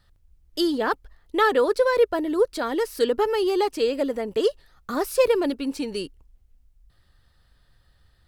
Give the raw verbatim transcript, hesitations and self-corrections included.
ఈ యాప్ నా రోజువారీ పనులు చాలా సులభమయ్యేలా చేయగలదంటే ఆశ్చర్యమనిపించింది.